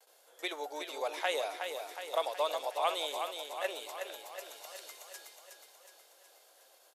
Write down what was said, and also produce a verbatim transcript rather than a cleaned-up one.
بالوجود والحياة رمضان المطعني.